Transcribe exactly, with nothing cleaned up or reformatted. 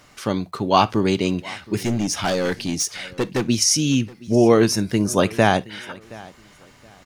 from cooperating within these hierarchies, that, that we see wars and things like that.